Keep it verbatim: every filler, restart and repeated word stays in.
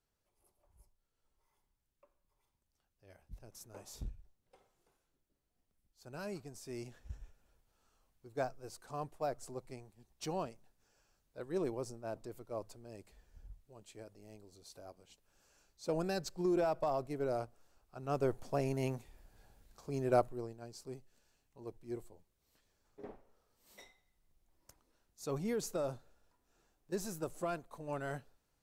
There, that's nice. So now you can see we've got this complex looking joint that really wasn't that difficult to make once you had the angles established. So when that's glued up, I'll give it a, another planing, clean it up really nicely. It'll look beautiful. So here's the, this is the front corner